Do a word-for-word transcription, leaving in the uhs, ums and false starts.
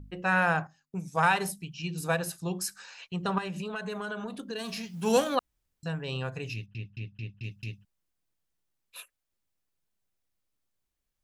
está com vários pedidos, vários fluxos, então vai vir uma demanda muito grande do online também, eu acredito.